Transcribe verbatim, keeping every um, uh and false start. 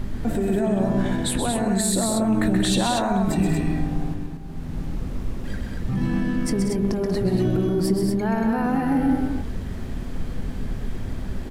When the sun comes shining to make those red roses light.